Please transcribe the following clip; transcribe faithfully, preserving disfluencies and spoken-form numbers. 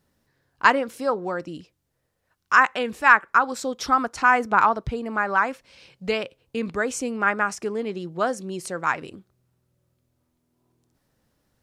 I didn't feel worthy. I, in fact, I was so traumatized by all the pain in my life that embracing my masculinity was me surviving.